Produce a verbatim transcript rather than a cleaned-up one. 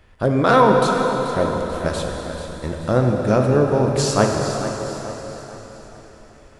I mount, cried the Professor, in ungovernable excitement.